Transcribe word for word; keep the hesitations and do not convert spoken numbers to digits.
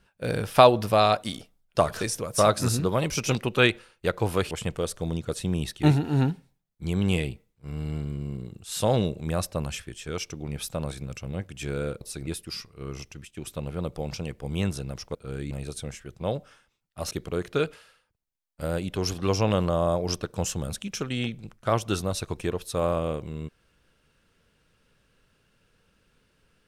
V dwa i tak, w tej sytuacji. Tak, zdecydowanie. Mhm. Przy czym tutaj jako wehikuł właśnie P S komunikacji miejskiej. Mhm, Niemniej mm, są miasta na świecie, szczególnie w Stanach Zjednoczonych, gdzie jest już rzeczywiście ustanowione połączenie pomiędzy na przykład organizacją świetną, a takie projekty i to już wdrożone na użytek konsumencki, czyli każdy z nas jako kierowca